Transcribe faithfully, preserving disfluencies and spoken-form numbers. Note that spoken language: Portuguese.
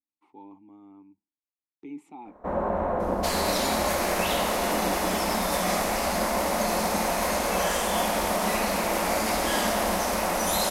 forma pensável.